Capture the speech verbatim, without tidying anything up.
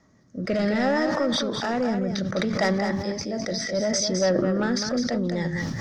Granada, con su área metropolitana, es la tercera ciudad más contaminada.